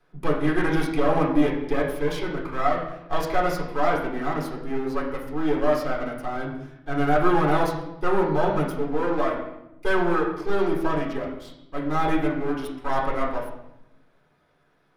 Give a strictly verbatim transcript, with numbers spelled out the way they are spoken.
but you're going to just go and be a dead fish in the crowd? I was kind of surprised, to be honest with you. It was like the three of us having a time, and then everyone else, there were moments where we're like, there were clearly funny jokes. Like, not even we're just propping up a